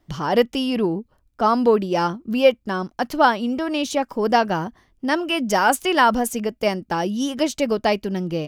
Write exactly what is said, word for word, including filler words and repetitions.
ಭಾರತೀಯ್ರು Cambodia, Vietnam ಅಥ್ವಾ ಇಂಡೋನೇಷ್ಯಾಕ್ ಹೋದಾಗ ನಮ್ಗೆ ಜಾಸ್ತಿ ಲಾಭ ಸಿಗತ್ತೆ ಅಂತ ಈಗಷ್ಟೇ ಗೊತ್ತಾಯ್ತು ನಂಗೆ.